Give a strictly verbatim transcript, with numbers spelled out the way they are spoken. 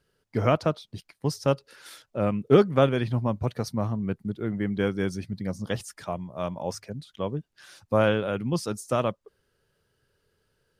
gehört hat, nicht gewusst hat. Ähm, irgendwann werde ich nochmal einen Podcast machen mit, mit irgendwem, der, der sich mit dem ganzen Rechtskram ähm, auskennt, glaube ich. Weil äh, du musst als Startup